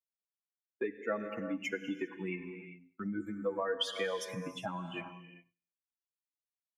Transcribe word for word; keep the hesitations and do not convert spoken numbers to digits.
Big drum can be tricky to clean. Removing the large scales can be challenging.